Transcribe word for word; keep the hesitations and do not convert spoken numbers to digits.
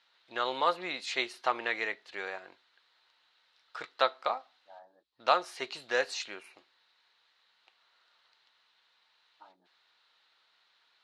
İnanılmaz bir şey stamina gerektiriyor yani. kırk dakikadan sekiz ders işliyorsun.